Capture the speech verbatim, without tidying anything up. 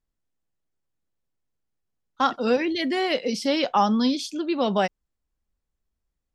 Ha öyle de e, şey anlayışlı bir baba.